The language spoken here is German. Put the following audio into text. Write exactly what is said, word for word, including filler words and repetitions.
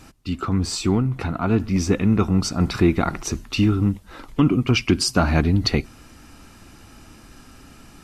Die Kommission kann alle diese Änderungsanträge akzeptieren und unterstützt daher den Text.